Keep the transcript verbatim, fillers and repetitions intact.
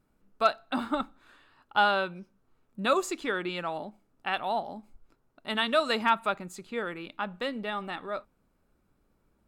But um, no security at all. At all. And I know they have fucking security. I've been down that road.